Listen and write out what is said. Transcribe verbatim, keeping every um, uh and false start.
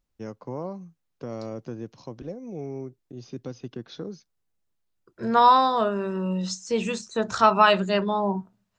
Il y a quoi? T'as, t'as des problèmes ou il s'est passé quelque chose? Non, euh, c'est juste le travail vraiment.